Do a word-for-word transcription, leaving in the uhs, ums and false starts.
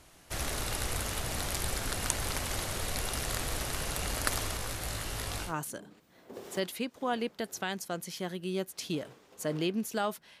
Seit Februar lebt der zweiundzwanzigjährige jetzt hier. Sein Lebenslauf: